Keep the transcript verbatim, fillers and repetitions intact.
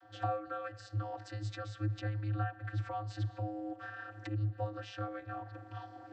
Oh no, it's not, it's just with Jamie Lang because Francis Ball didn't bother showing up.